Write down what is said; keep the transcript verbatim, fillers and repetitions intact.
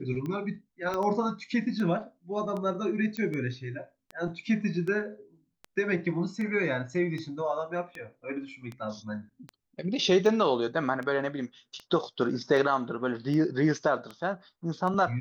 durumlar. Bir, yani ortada tüketici var. Bu adamlar da üretiyor böyle şeyler. Yani tüketici de demek ki bunu seviyor yani. Sevdiği için de o adam yapıyor. Öyle düşünmek lazım bence. E bir de şeyden de oluyor değil mi? Hani böyle ne bileyim TikTok'tur, Instagram'dır, böyle Reels'lerdir falan. İnsanlar